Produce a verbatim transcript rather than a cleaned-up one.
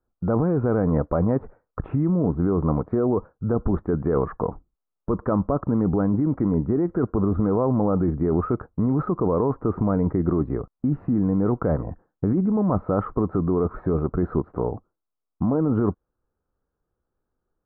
давая заранее понять, к чьему звездному телу допустят девушку. Под компактными блондинками директор подразумевал молодых девушек невысокого роста с маленькой грудью и сильными руками. Видимо, массаж в процедурах все же присутствовал. Менеджер